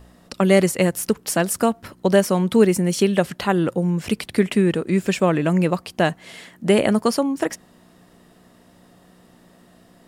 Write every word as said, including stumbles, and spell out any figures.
Aleris er et stort selskap, og det som Tori sine kilder forteller om fryktkultur og uforsvarlig lange vakter, det er noe som for eksempel